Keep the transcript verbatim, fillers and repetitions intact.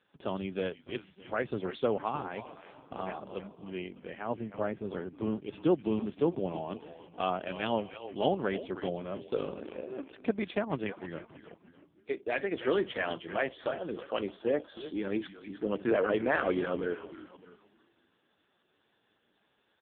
Tony, that its prices are so high. Uh, the, the the housing prices are boom. It's still boom. It's still going on, uh, and now loan rates are going up. So it could be challenging for you. It, I think it's really challenging. My son is twenty-six. You know, he's he's going through that right now. You know, they're